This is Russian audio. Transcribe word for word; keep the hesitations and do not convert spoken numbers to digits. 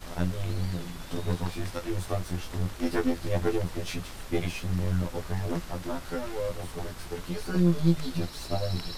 Они работал через такие инстанции, что эти объекты необходимо включить в перечень ОКЛ, однако русская экспертиза не видит оснований